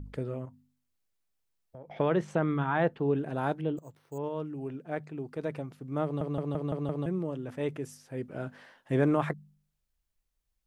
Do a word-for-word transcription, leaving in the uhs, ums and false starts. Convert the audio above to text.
كده. حوار السماعات والألعاب للأطفال والأكل وكده كان في دماغنا مهم ولا فاكس؟ هيبقى هيبقى إنه حاجة